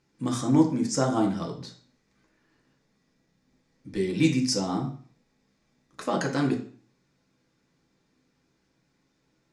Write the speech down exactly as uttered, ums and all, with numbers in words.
מחנות מבצע ריינהרד. בלידיצה, כפר קטן